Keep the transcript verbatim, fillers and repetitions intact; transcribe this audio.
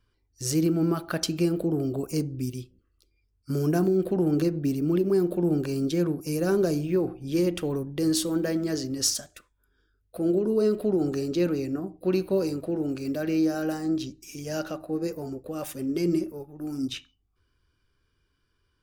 ziri mu makkati g'enkulungo ebbiri. Munda mu nkulungo ebbiri mulimu enkulungo enjeru era nga yo yeetoolodde ensonda nnya zino essatu. Kungulu w'enkulungo enjeru eno kuliko enkulungo endala eya langi eya kakobe omukwafu ennene obulungi.